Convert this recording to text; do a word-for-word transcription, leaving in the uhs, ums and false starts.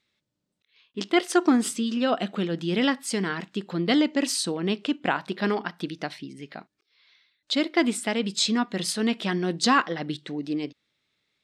Il terzo consiglio è quello di relazionarti con delle persone che praticano attività fisica. Cerca di stare vicino a persone che hanno già l'abitudine